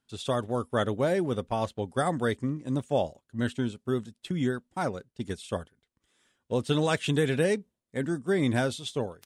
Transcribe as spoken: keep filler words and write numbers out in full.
to start work right away with a possible groundbreaking in the fall. Commissioners approved a two-year pilot to get started. Well, it's an election day today. Andrew Green has the story.